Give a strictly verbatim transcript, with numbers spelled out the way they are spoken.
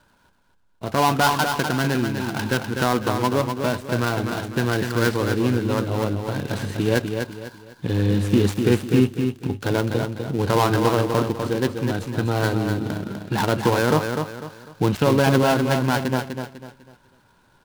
فطبعا بقى حتى كمان الاهداف بتاع البرمجة بقسمها مقسمها لشوية صغيرين، اللي هو الاول الاساسيات سي اس خمسين والكلام ده، وطبعا اللغة برضه كذلك مقسمها لحاجات صغيرة، وان شاء الله يعني بقى نجمع كده